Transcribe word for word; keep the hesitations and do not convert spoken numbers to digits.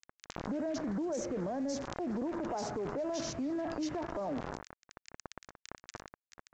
Durante duas semanas, o grupo passou pela China e Japão.